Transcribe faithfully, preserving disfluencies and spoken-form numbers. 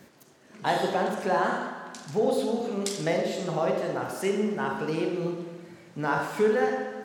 Also ganz klar, wo suchen Menschen heute nach Sinn, nach Leben, nach Fülle?